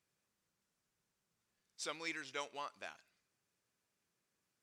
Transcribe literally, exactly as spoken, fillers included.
Some leaders don't want that.